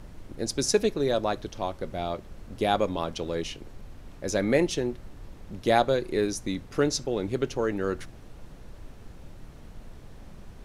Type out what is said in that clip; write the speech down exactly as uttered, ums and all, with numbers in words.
And specifically, I'd like to talk about GABA modulation. As I mentioned, GABA is the principal inhibitory neurotransmitter